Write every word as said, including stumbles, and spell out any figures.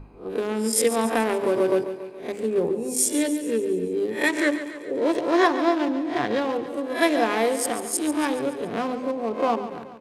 嗯，希望范围国还是有一些距离，但是我我想问问你想要就是未来想计划一个怎样的生活状态？